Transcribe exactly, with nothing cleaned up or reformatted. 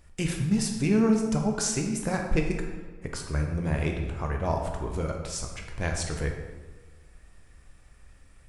"If Miss Vera's dog sees that pig," exclaimed the maid, and hurried off to avert such a catastrophe.